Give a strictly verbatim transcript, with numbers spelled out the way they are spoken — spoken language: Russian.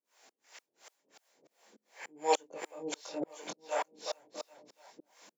музыка по русскому